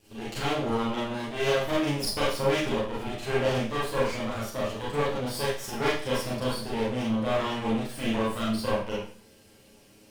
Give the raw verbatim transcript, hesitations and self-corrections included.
Det kan gå, men det är i alla fall min favoritlopp, för det kryllar inte av startsnabba hästar. Så jag tror att nummer sex, Reckless, kan ta sig till ledning, och där har han vunnit fyra och fem starter.